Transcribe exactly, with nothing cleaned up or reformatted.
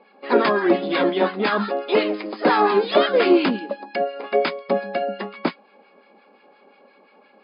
Curry, yum, yum, yum. It's so yummy.